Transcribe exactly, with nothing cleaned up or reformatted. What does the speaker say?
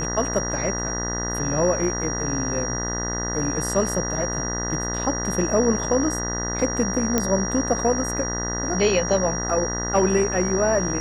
الخلطة بتاعتها، في اللي هو ايه ال ال ال- الصلصة بتاعتها بتتحط في الأول خالص، حتة دهنة صغنطوطة خالص كده، ليا طبعا. أو أو ليه، أيوه